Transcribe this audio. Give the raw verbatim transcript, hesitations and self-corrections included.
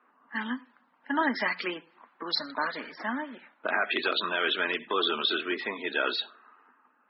Alan, you're not exactly bosom buddies, are you? Perhaps he doesn't know as many bosoms as we think he does.